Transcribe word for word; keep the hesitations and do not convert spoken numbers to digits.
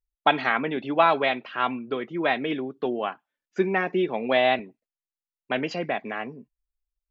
ปัญหามันอยู่ที่ว่าแวนทำโดยที่แวนไม่รู้ตัวซึ่งหน้าที่ของแวนมันไม่ใช่แบบนั้น